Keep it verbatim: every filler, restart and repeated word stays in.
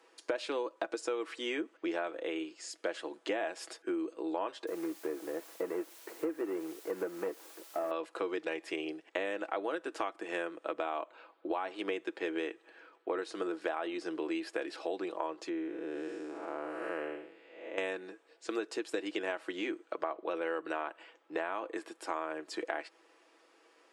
Special episode for you. We have a special guest who launched a new business and is pivoting in the midst of covid nineteen. And I wanted to talk to him about why he made the pivot, what are some of the values and beliefs that he's holding on to, and some of the tips that he can have for you about whether or not now is the time to actually